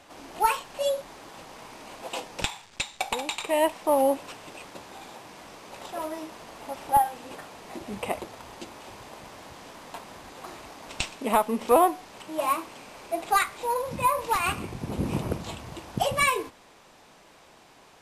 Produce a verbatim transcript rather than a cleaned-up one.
Wetty. Be careful. Sorry for throwing. Okay. You having fun? Yeah. The platforms are wet.